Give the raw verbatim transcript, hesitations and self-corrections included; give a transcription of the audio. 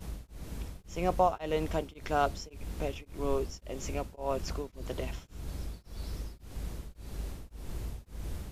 Singapore Island Country Club, Saint Patrick Roads, and Singapore School for the Deaf.